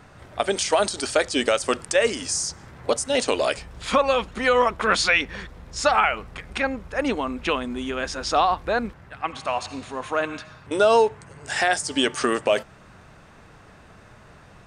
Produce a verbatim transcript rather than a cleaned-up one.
I've been trying to defect to you guys for days. What's NATO like? Full of bureaucracy. So, c can anyone join the U S S R, then? I'm just asking for a friend. No, has to be approved by...